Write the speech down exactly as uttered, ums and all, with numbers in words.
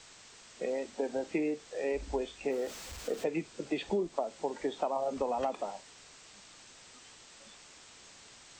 eh, de decir eh, pues que eh, pedir disculpas porque estaba dando la lata.